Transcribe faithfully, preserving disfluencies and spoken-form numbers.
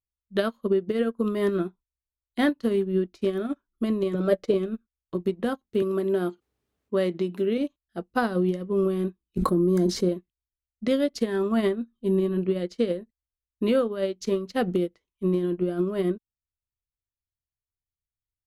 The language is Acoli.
dok obed bedo kumeno ento i wi otyeno me nino matin obed dok piny manok wa i digri apar wiye abongwen i kom mia acel. Diko ceng angwen i nino dwe acel niyo wa i ceng cabit i nino dwe angwen